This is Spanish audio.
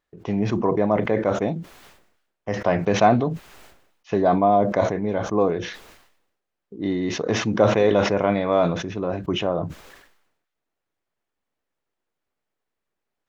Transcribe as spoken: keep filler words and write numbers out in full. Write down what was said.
tiene su propia marca de café, está empezando, se llama Café Miraflores y so- es un café de la Sierra Nevada, no sé si lo has escuchado.